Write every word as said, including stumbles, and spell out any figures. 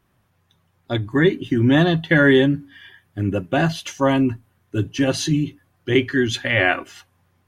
A great humanitarian and the best friend the Jessie Bakers have.